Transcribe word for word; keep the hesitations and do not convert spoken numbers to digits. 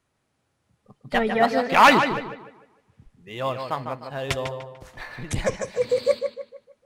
Ja, jag så... Vi har samlats här idag.